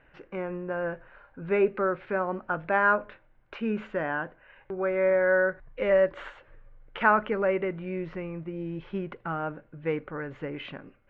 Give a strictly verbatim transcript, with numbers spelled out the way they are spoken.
in the Vapor film about T SAT, where it's calculated using the heat of vaporization.